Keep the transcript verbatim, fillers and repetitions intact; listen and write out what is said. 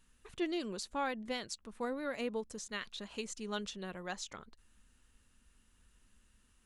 Afternoon was far advanced before we were able to snatch a hasty luncheon at a restaurant.